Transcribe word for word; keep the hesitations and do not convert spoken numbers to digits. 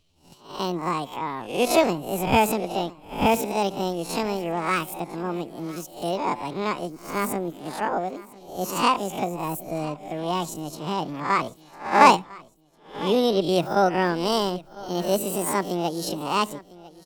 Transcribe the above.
And, like, uh, you're chilling. It's a parasympathetic, parasympathetic thing. You're chilling, you're relaxed at the moment, and you just get it up. Like, you're not, it's not something you can control, really. It just happens because that's the, the reaction that you had in your body. But you need to be a full-grown man, and if this isn't something that you should be acting,